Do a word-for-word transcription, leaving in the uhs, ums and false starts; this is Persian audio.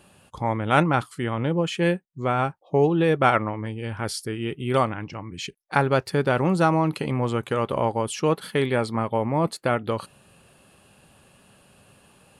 کاملا مخفیانه باشه و حول برنامه هسته‌ای ایران انجام بشه. البته در اون زمان که این مذاکرات آغاز شد خیلی از مقامات در داخل